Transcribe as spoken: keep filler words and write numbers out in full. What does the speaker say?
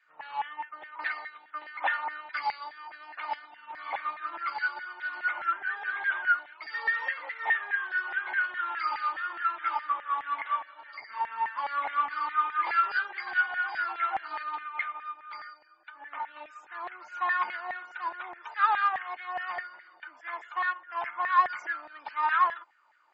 संसार संसार जसा परवा तुझ्या